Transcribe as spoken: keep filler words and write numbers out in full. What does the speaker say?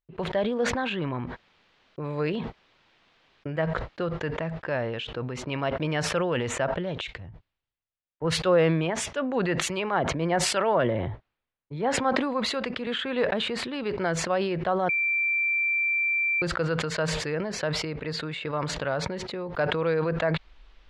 повторила с нажимом. «Вы? Да кто ты такая, чтобы снимать меня с роли, соплячка? Пустое место будет снимать меня с роли. Я смотрю, вы все-таки решили осчастливить нас своей талантом, высказаться со сцены со всей присущей вам страстностью, которую вы так